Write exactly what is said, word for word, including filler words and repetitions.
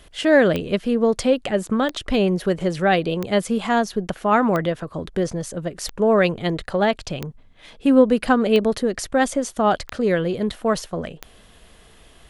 Surely, if he will take as much pains with his writing as he has with the far more difficult business of exploring and collecting, he will become able to express his thought clearly and forcefully.